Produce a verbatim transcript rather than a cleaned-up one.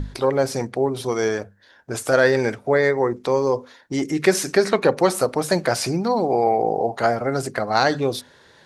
controla ese impulso de, de estar ahí en el juego y todo. ¿Y, y qué es, qué es lo que apuesta? ¿Apuesta en casino o, o carreras de caballos?